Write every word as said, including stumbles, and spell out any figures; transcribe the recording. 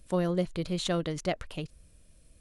Foyle lifted his shoulders deprecatingly.